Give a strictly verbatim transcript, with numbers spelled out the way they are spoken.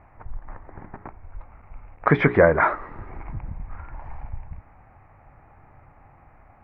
Küçük yayla.